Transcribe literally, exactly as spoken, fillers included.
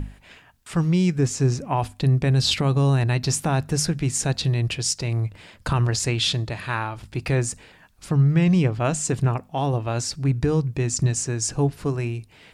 For me, this has often been a struggle, and I just thought this would be such an interesting conversation to have, because for many of us, if not all of us, we build businesses hopefully